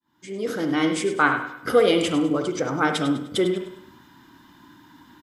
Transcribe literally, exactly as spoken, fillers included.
就是你很难去把科研成果去转化成真正